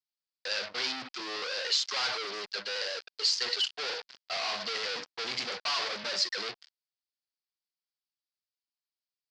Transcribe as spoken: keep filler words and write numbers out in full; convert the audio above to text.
uh, bring to uh, struggle with the, the status quo uh, of the political power, basically.